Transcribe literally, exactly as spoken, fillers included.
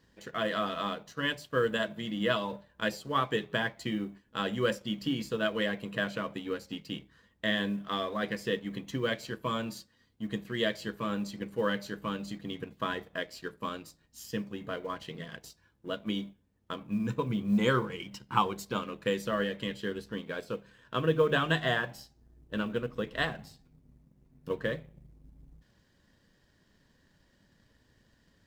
I uh, uh, transfer that V D L, I swap it back to uh, U S D T, so that way I can cash out the U S D T. And uh, like I said, you can two X your funds, you can three X your funds, you can four X your funds, you can even five X your funds simply by watching ads. Let me um, let me narrate how it's done, okay? Sorry, I can't share the screen, guys. So I'm going to go down to ads, and I'm going to click ads, okay?